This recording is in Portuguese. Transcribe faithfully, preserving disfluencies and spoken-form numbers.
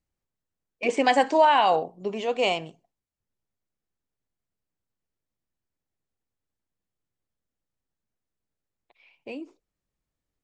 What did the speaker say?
Esse mais atual, do videogame. Hein?